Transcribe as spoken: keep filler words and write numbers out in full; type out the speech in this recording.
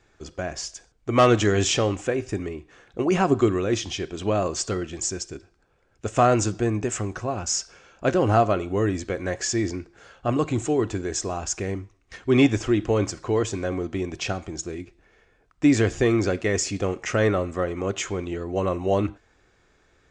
best. The manager has shown faith in me, and we have a good relationship as well, Sturridge insisted. The fans have been different class. I don't have any worries about next season. I'm looking forward to this last game. We need the three points, of course, and then we'll be in the Champions League. These are things I guess you don't train on very much when you're one-on-one.